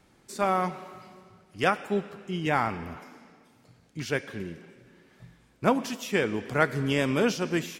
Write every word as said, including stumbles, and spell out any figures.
Jakub i Jan i rzekli: Nauczycielu, pragniemy, żebyś